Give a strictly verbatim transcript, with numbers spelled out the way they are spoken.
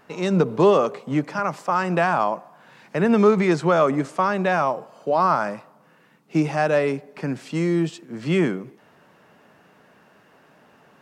In the book, you kind of find out, and in the movie as well, you find out why he had a confused view.